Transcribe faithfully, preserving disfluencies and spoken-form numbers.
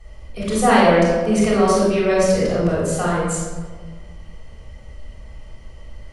If desired, these can also be roasted on both sides.